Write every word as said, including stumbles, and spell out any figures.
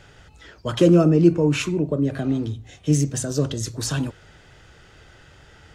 Wakenya wamelipa ushuru kwa miaka mingi. Hizi pesa zote zikusanywe